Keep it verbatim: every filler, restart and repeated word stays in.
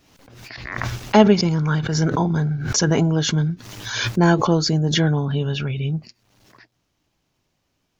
Everything in life is an omen, said the Englishman, now closing the journal he was reading.